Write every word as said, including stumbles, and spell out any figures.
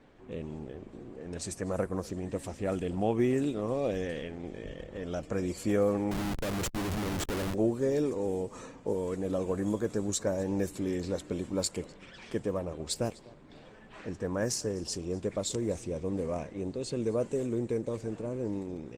en, en el sistema de reconocimiento facial del móvil, ¿no? en, en la predicción cuando escribes una búsqueda en Google o, o en el algoritmo que te busca en Netflix las películas que, que te van a gustar. El tema es el siguiente paso y hacia dónde va. Y entonces el debate lo he intentado centrar en,